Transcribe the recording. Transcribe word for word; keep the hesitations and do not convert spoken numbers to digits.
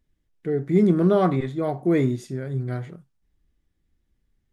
对，比你们那里要贵一些，应该是。